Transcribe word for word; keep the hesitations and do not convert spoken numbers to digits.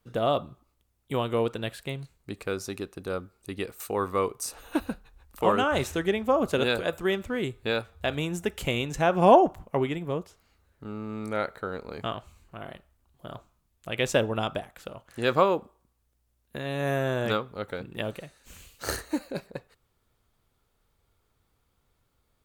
dub. You want to go with the next game? Because they get the dub. They get four votes. four. Oh, nice. They're getting votes at, yeah. a, at three and three. Yeah. That means the Canes have hope. Are we getting votes? Mm, not currently. Oh, all right. Well, like I said, we're not back, so. You have hope. Uh, no? Okay. Yeah, okay.